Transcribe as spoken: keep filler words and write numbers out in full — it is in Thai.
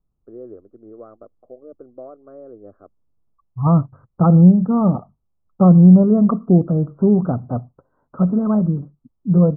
ไปเรื่อยหรือมันจะมีวางแบบโค้งจะเป็นบอสไหมอะไรเงี้ยครับอ๋อตอนนี้ก็ตอนนี้ในเรื่องก็ปูไปสู้กับแบบเขาจะเรียกว่าดีโดย